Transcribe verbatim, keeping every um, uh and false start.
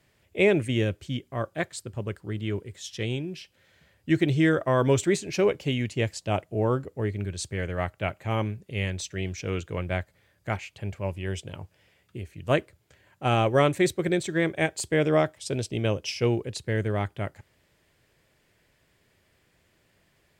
and via P R X, the Public Radio Exchange. You can hear our most recent show at K U T X dot org, or you can go to spare the rock dot com and stream shows going back, gosh, ten, twelve years now, if you'd like. Uh, we're on Facebook and Instagram at Spare the Rock. Send us an email at show at spare the rock dot com.